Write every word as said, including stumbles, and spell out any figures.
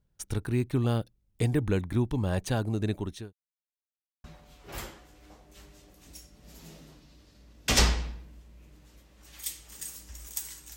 ശസ്ത്രക്രിയയ്ക്കുള്ള എന്റെ blood group match ആകുന്നതിനെക്കുറിച്ച്